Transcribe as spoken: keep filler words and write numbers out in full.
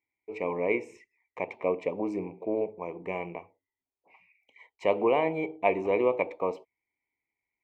cha urais katika uchaguzi mkuu wa Uganda. Chagulanyi alizaliwa katika